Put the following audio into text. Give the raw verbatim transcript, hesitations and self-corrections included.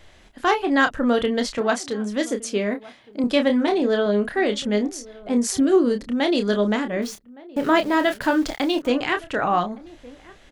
If I had not promoted Mister Weston's visits here, and given many little encouragements, and smoothed many little matters, it might not have come to anything after all.